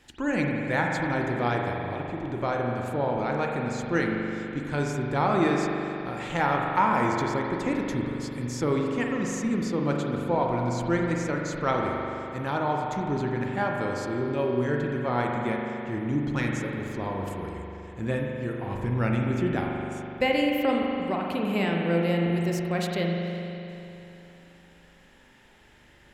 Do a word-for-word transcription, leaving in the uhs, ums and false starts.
Spring, that's when I divide them. A lot of people divide them in the fall, but I like in the spring because the dahlias uh, have eyes just like potato tubers. And so you can't really see them so much in the fall, but in the spring they start sprouting. And not all the tubers are going to have those, so you'll know where to divide to get your new plants that will flower for you. And then you're off and running with your dahlias. Betty from Rockingham wrote in with this question.